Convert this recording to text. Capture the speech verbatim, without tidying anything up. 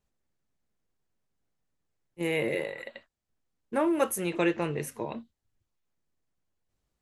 えー、何月に行かれたんですか？